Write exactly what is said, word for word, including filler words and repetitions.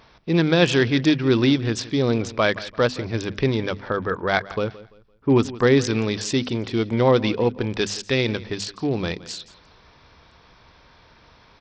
In a measure, he did relieve his feelings by expressing his opinion of Herbert Ratcliffe, who was brazenly seeking to ignore the open disdain of his schoolmates.